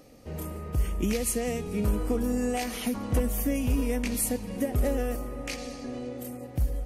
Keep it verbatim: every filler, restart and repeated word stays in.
يا ساكن كل حتة فيا مصدقة